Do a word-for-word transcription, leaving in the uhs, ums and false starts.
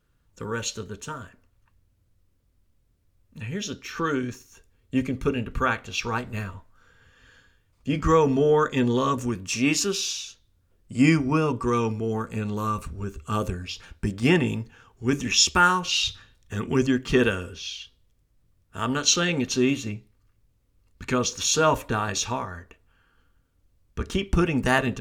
the rest of the time. Now, here's a truth you can put into practice right now. If you grow more in love with Jesus, you will grow more in love with others, beginning with your spouse and with your kiddos. I'm not saying it's easy, because the self dies hard. But keep putting that into